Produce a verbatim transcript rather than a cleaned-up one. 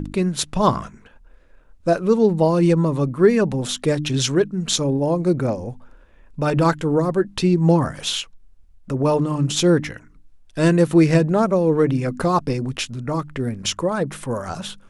Hopkins Pond, that little volume of agreeable sketches written so long ago by Doctor Robert T. Morris, the well-known surgeon. And if we had not already a copy which the doctor inscribed for us,